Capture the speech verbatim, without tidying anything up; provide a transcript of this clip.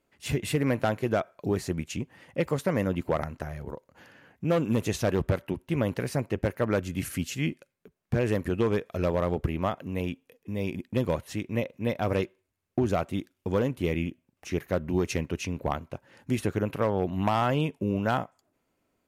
si alimenta anche da U S B C e costa meno di quaranta euro. Non necessario per tutti, ma interessante per cablaggi difficili, per esempio dove lavoravo prima, nei, nei negozi ne, ne avrei usati volentieri circa duecentocinquanta, visto che non trovo mai una